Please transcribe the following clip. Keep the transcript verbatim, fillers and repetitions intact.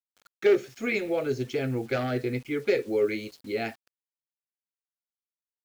go for three in one as a general guide. And if you're a bit worried, yeah,